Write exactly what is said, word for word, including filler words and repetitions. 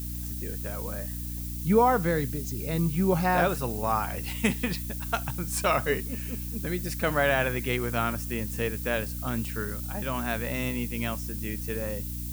to do it that way. You are very busy, and you have... That was a lie. I'm sorry. Let me just come right out of the gate with honesty and say that that is untrue. I don't have anything else to do today